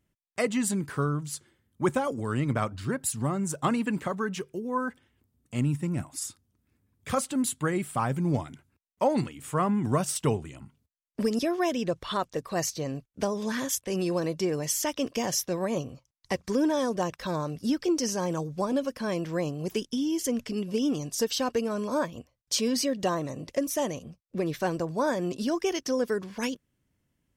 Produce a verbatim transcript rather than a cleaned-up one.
edges and curves, without worrying about drips, runs, uneven coverage, or anything else. Custom Spray five in one. Only from Rust-Oleum. When you're ready to pop the question, the last thing you want to do is second-guess the ring. At Blue Nile dot com, you can design a one-of-a-kind ring with the ease and convenience of shopping online. Choose your diamond and setting. When you find the one, you'll get it delivered right